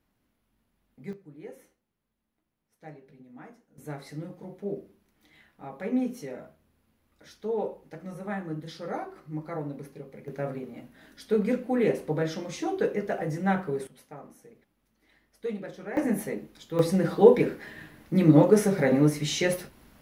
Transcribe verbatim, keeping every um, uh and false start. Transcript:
Геркулес стали принимать за овсяную крупу. Поймите, что так называемый доширак, макароны быстрого приготовления, что геркулес, по большому счету, это одинаковые субстанции. С той небольшой разницей, что в овсяных хлопьях немного сохранилось веществ.